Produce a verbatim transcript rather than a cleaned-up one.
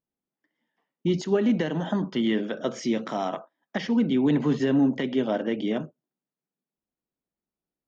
Yettwali-d ar Muḥend Ṭṭyeb ad s-yeqqar: Acu i d-yewwin bu uzamum-agi ɣer dagi?